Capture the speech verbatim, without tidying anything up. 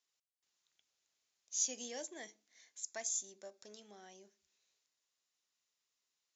серьезно спасибо понимаю